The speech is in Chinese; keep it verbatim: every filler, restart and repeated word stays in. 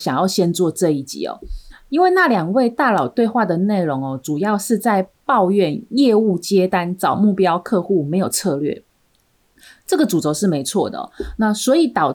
想要先做这一集哦，因为那两位大佬对话的内容哦，主要是在抱怨业务接单找目标客户没有策略，这个主轴是没错的哦。那所以导